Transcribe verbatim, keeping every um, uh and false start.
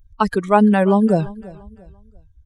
I could run no longer.